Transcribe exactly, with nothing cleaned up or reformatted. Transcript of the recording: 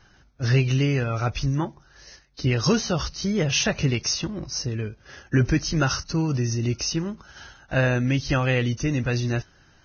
réglé euh, rapidement, qui est ressorti à chaque élection. C'est le, le petit marteau des élections, euh, mais qui en réalité n'est pas une affaire